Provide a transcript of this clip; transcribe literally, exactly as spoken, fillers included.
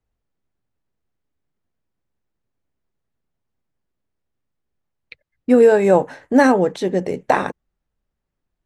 有有有，那我这个得大